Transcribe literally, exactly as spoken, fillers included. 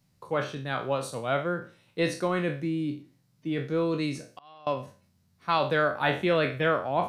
question that whatsoever. It's going to be the abilities of how they're, I feel like their offense